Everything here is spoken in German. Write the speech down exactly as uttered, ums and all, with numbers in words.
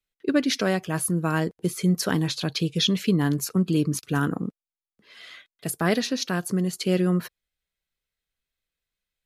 über die Steuerklassenwahl bis hin zu einer strategischen Finanz- und Lebensplanung. Das Bayerische Staatsministerium